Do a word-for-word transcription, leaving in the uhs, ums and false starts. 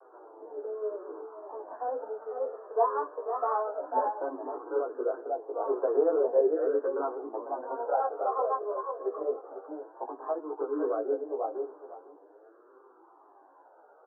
وكنت خارج من الكلية وبعدين وبعدين